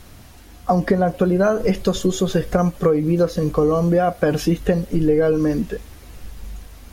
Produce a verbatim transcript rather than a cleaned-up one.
Aunque en la actualidad estos usos están prohibidos en Colombia, persisten ilegalmente.